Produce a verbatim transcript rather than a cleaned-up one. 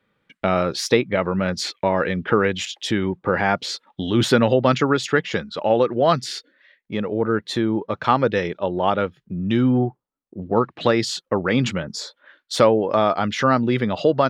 uh, state governments are encouraged to perhaps loosen a whole bunch of restrictions all at once in order to accommodate a lot of new workplace arrangements. So uh, I'm sure I'm leaving a whole bunch